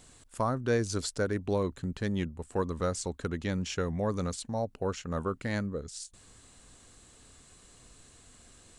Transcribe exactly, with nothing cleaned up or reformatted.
Five days of steady blow continued before the vessel could again show more than a small portion of her canvas.